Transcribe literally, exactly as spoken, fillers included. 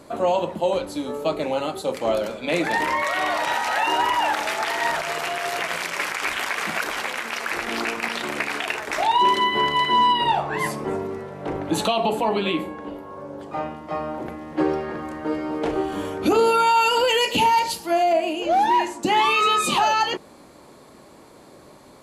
For all the poets who fucking went up so far, they're amazing. It's called Before We Leave. Who wrote a catchphrase? These days it's hard to